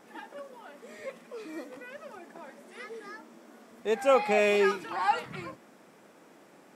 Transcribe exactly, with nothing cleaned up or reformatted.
It's okay.